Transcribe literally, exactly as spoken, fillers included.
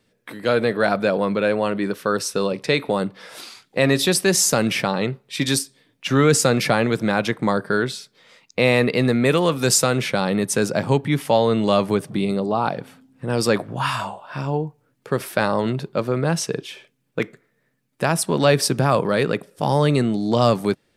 gonna grab that one, but I didn't want to be the first to like take one. And it's just this sunshine. She just drew a sunshine with magic markers. And in the middle of the sunshine, it says, I hope you fall in love with being alive. And I was like, wow, how profound of a message. Like, that's what life's about, right? Like falling in love with